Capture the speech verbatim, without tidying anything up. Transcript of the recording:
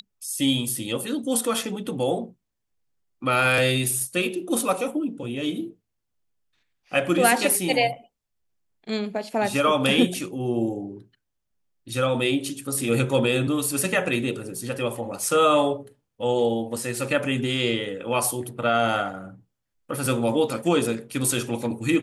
Sim, sim. Eu fiz um curso que eu achei muito bom, mas tem, tem curso lá que é ruim, pô. E aí? Aí por Tu isso que, acha que seria. assim, Hum, pode falar, desculpa. geralmente o. Geralmente, tipo assim, eu recomendo, se você quer aprender, por exemplo, você já tem uma formação, ou você só quer aprender o assunto para para fazer alguma outra coisa que não seja colocar no currículo.